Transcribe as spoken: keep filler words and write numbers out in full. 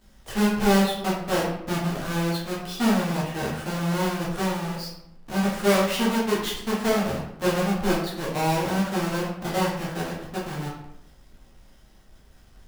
Three pairs of bright beady eyes were keen at her from among the thorns, and before she had reached the window, the little boots were all unfolded and after her to the window.